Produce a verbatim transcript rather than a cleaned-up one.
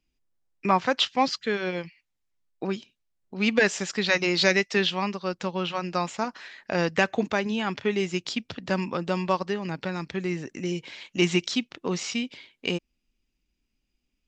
Mais en fait, je pense que oui. Oui, bah, c'est ce que j'allais j'allais te joindre, te rejoindre dans ça, euh, d'accompagner un peu les équipes, d'on- d'onboarder, on appelle un peu les, les, les équipes aussi